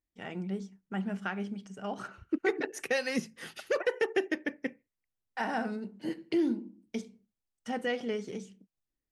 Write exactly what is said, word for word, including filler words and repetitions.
Ja, eigentlich. Manchmal frage ich mich das auch. Das kenne ich. Ähm, ich tatsächlich, ich